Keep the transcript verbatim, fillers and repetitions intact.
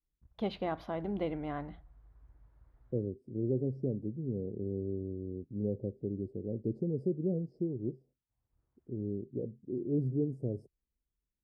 Keşke yapsaydım derim yani. Evet. Ve zaten şu an dedim ya e, mülakatları geçer. Yani geçemese bile hani şu olur. E, ya, e, özgüveni sarsılır.